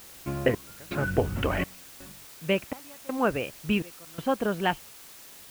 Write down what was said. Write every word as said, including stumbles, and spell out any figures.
Bectalia te mueve. Vive con nosotros las